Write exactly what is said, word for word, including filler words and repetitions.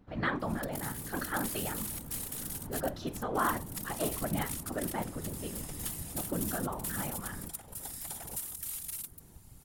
ไปนั่งตรงนั้นเลยนะข้างๆเตียงแล้วก็คิดซะว่าพระเอกคนเนี้ยเขาเป็นแฟนคุณจริงๆแล้วคุณก็ร้องไห้ออกมา